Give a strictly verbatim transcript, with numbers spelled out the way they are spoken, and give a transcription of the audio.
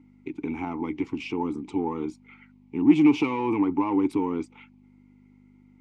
and have like different shows and tours and regional shows and like Broadway tours.